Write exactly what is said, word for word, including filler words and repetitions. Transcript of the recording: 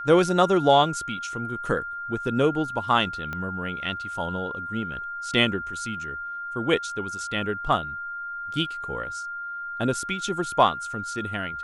There was another long speech from Gokturk, with the nobles behind him murmuring antiphonal agreement, standard procedure, for which there was a standard pun, geek chorus, and a speech of response from Sid Harrington.